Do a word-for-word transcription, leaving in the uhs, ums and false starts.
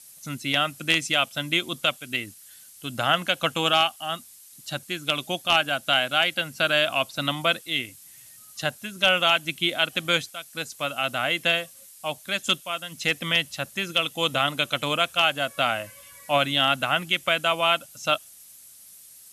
Option C Andhra Pradesh या option D Uttar Pradesh. तो धान का कटोरा छत्तीसगढ़ को कहा जाता है। राइट आंसर है ऑप्शन नंबर ए। छत्तीसगढ़ राज्य की अर्थव्यवस्था कृषि पर आधारित है और कृषि उत्पादन क्षेत्र में छत्तीसगढ़ को धान का कटोरा कहा जाता है और यहाँ धान की पैदावार